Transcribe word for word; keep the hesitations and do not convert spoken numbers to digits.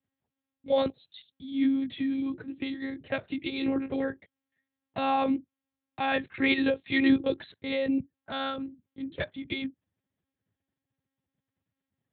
wants you to configure your CapTV in order to work. Um, I've created a few new hooks in um, in CapTV.